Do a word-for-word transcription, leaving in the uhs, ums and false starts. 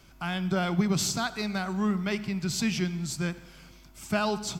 And uh, we were sat in that room making decisions that felt